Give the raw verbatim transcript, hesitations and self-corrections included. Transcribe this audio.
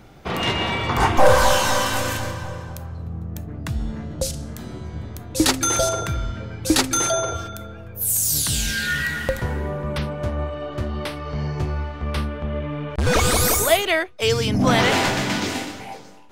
Later, alien planet.